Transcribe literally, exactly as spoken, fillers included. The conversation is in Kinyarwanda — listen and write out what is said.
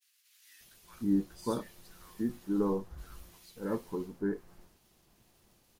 yitwa Sweet Love yarakozwe.